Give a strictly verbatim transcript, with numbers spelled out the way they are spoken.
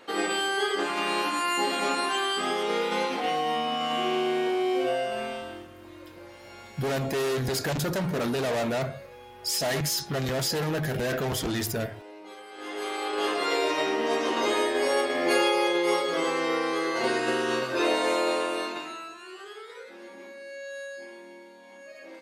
Durante el descanso temporal de la banda, Sykes planeó hacer una carrera como solista.